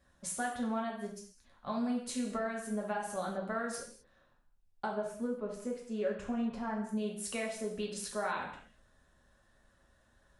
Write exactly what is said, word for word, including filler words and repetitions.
I slept in one of the only two berths in the vessel, and the berths of a sloop of sixty or twenty tons need scarcely be described.